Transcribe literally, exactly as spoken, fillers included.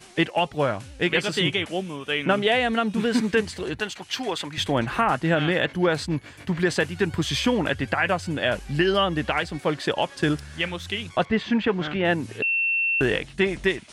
et oprør. Ikke? Altså, det ikke er i rummet. Det er en... Nå, men ja, ja, men du ved sådan, den, stru- den struktur, som historien har, det her ja. med, at du er sådan, du bliver sat i den position, at det er dig, der sådan er lederen, det er dig, som folk ser op til. Ja, måske. Og det synes jeg måske ja. er en... Øh, ved jeg ikke. Det, det,